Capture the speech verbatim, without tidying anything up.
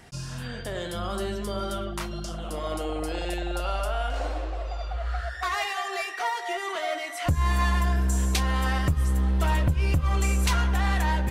And all these motherfuckers wanna realize I only called you when it's high.